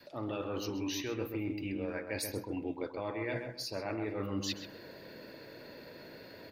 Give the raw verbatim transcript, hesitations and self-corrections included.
En la resolució definitiva d'aquesta convocatòria seran irrenunciables.